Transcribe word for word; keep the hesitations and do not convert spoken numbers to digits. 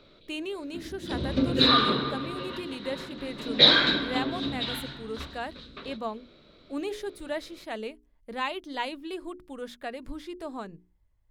তিনি ঊনিশশো সাতাত্তর সালে কমিউনিটি লিডারশিপের জন্য রামন ম্যাগ্যাসে পুরস্কার এবং ঊনিশশো চুরাশি সালে রাইট লাইভলিহুড পুরস্কারে ভূষিত হন।